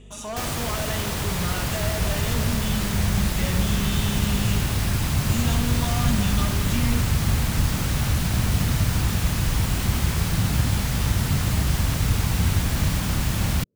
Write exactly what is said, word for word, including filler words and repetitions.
أخاف عليكم عذاب يوم كبير إلى الله مرجعكم